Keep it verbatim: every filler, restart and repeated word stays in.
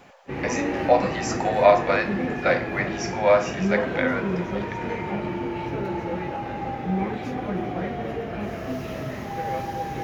as in although he scold us but then like when he scold us he's like a parent to me.